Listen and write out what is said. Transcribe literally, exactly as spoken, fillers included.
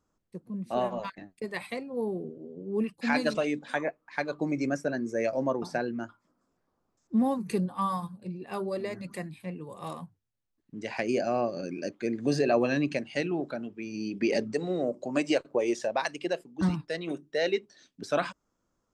تكون فيها اه معنى يعني كده حلو، حاجة، والكوميديا. طيب حاجة حاجة كوميدي مثلا زي عمر آه. وسلمى. ممكن، اه الأولاني مم. كان حلو، اه. دي حقيقة، اه الجزء الأولاني كان حلو، وكانوا بي... بيقدموا كوميديا كويسة. بعد كده في الجزء اه. التاني والتالت بصراحة